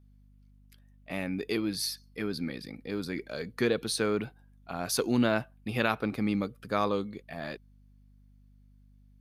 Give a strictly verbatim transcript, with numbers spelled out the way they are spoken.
And it was it was amazing. It was a, a good episode. Uh, sa una, nahirapan kami mag-Tagalog at